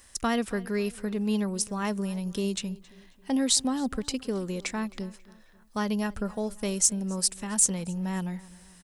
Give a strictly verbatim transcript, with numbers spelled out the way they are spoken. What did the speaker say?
In spite of her grief, her demeanor was lively and engaging, and her smile particularly attractive, lighting up her whole face in the most fascinating manner.